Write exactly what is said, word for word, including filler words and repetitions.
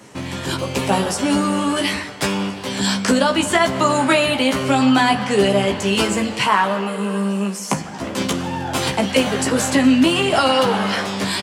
If I was rude, could I be separated from my good ideas and power moves? And they would toast to me, oh